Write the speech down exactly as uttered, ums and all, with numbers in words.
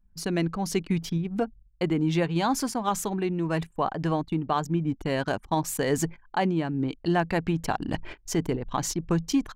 semaine consécutive, des Nigérians se sont rassemblés une nouvelle fois devant une base militaire française à Niamey, la capitale. C'étaient les principaux titres